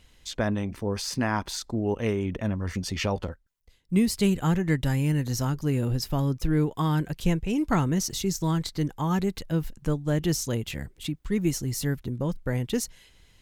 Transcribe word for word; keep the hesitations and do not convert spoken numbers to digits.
spending for SNAP, school aid, and emergency shelter. New State Auditor Diana DiZoglio has followed through on a campaign promise. She's launched an audit of the legislature. She previously served in both branches.